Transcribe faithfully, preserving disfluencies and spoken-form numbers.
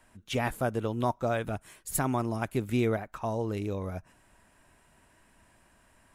Jaffa that'll knock over someone like a Virat Kohli or a